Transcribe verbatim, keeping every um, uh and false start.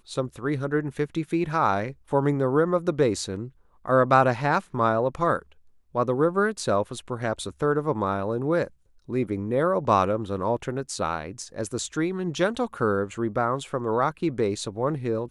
some three hundred fifty feet high, forming the rim of the basin, are about a half mile apart, while the river itself is perhaps a third of a mile in width, leaving narrow bottoms on alternate sides as the stream in gentle curves rebounds from the rocky base of one hill